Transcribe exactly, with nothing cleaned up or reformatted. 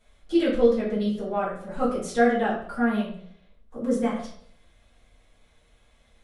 Peter pulled her beneath the water, for Hook had started up, crying, "What was that?"